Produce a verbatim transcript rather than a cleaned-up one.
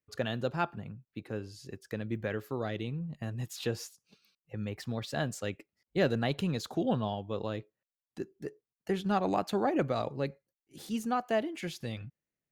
going to end up happening because it's going to be better for writing. And it's just, it makes more sense. Like, yeah, the Night King is cool and all, but like, th- th- there's not a lot to write about. Like, he's not that interesting.